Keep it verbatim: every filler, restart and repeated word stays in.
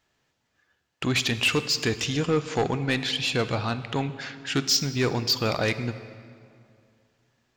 Durch den Schutz der Tiere vor unmenschlicher Behandlung schützen wir unsere eigene